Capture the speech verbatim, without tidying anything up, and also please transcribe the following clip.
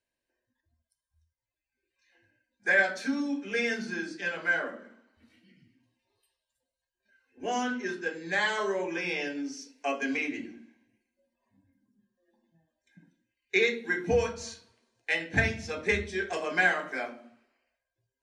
There are two lenses in America. One is the narrow lens of the media. It reports and paints a picture of America